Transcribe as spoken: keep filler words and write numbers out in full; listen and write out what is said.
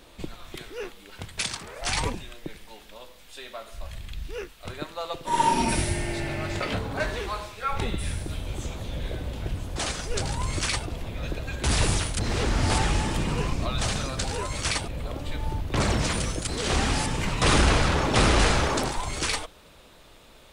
Przyjebany fakt. Ale ja na laptopie czternaście lat. Będzie pan zrobić! Ale teraz ja bym się...